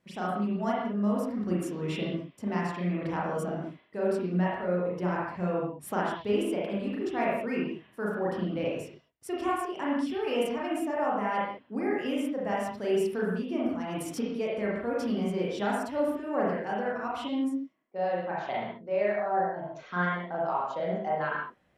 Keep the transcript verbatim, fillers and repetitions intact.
yourself and you want the most complete solution to mastering your metabolism, go to metpro.co slash basic and you can try it free for fourteen days. So Cassie, I'm curious, having said all that, where is the best place for vegan clients to get their protein? Is it just tofu or are there other options? Good question. There are a ton of options, and that